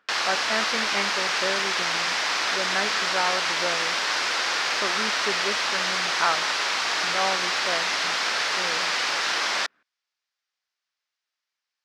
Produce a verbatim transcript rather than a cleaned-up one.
our panting ankles barely down, the night devoured the road, but we stood whispering in the house, and all we said was still.